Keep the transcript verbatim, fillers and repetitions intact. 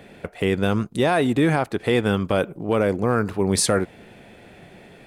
pay them. Yeah, you do have to pay them. But what I learned when we started